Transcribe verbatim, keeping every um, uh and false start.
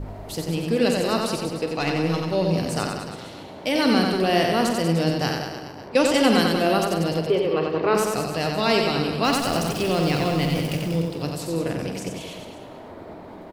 niin kyllä se lapsikuppi painuu ihan pohjan saakka. Elämään tulee lasten myötä, jos elämään tulee lasten myötä tietynlaista raskautta ja vaivaa, niin vastaavasti ilon ja onnen hetket muuttuvat suuremmiksi.